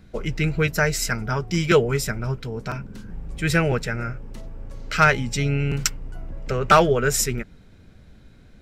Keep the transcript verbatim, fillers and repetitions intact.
我一定会再想到第一个，我会想到多大。就像我讲啊，他已经得到我的心。